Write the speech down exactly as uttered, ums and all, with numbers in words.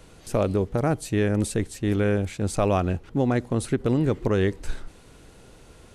sala de operație, în secțiile și în saloane. Vom mai construi pe lângă proiect